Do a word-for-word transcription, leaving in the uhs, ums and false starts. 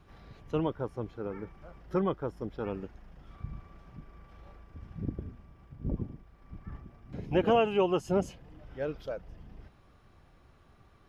Tırma kaslamış herhalde. Tırma kaslamış herhalde. Ne kadar yoldasınız? Yarım saat.